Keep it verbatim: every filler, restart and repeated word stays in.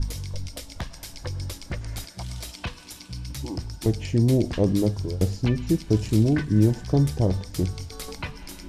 Почему Одноклассники, почему не ВКонтакте?